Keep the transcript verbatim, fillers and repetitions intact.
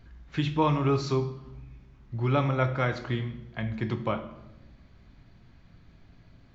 fishball noodle soup, Gula Melaka ice cream and Ketupat.